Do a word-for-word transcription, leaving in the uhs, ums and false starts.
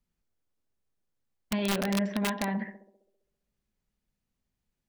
ايوه انا سمعت عنها.